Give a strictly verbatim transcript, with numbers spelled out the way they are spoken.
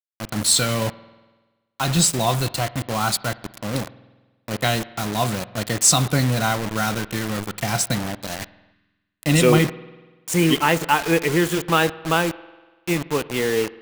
Um, so I just love the technical aspect of foiling. Like I, I love it. Like it's something that I would rather do over casting all day. And it so, might see. I, I here's just my my input here is